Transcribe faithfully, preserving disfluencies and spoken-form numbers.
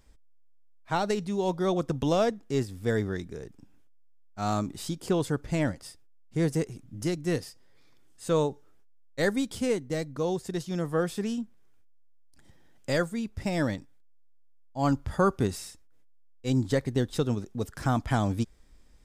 How they do Old Girl with the Blood is very, very good. Um, she kills her parents. Here's the, dig this. So every kid that goes to this university, every parent on purpose injected their children with, with compound V.